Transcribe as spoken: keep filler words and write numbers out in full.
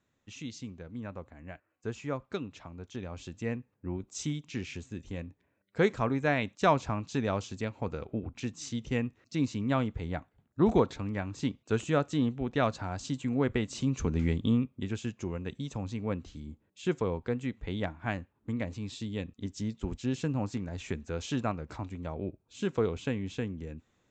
持续性的泌尿道感染则需要更长的治疗时间，如七至十四天。可以考虑在较长治疗时间后的五至七天进行尿液培养。如果呈阳性，则需要进一步调查细菌未被清除的原因，也就是主人的依从性问题，是否有根据培养和敏感性试验以及组织渗透性来选择适当的抗菌药物，是否有肾盂肾炎，